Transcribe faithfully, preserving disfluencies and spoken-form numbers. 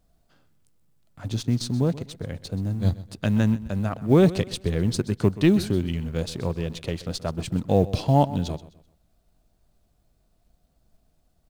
I just need some work experience, and then yeah. and then and that work experience that they could do through the university or the educational establishment or partners of